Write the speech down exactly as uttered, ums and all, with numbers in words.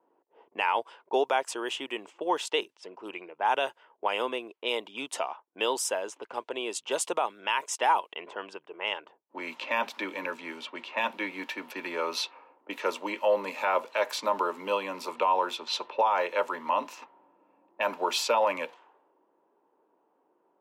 Now, Goldbacks are issued in four states, including Nevada, Wyoming, and Utah. Mills says the company is just about maxed out in terms of demand. We can't do interviews, we can't do YouTube videos, because we only have X number of millions of dollars of supply every month, and we're selling it